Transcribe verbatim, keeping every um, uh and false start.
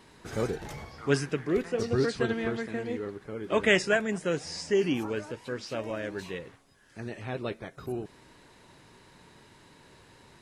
Coded. Was it the Brutes that the were the Brutes first were enemy, the first ever, enemy you ever coded? Okay, so that means the city was the first level I ever did. And it had like that cool...